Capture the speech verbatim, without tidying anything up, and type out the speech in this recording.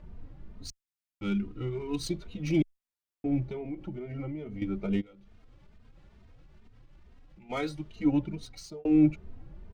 Velho, eu, eu sinto que dinheiro é um tema muito grande na minha vida, tá ligado? Mais do que outros que são, tipo,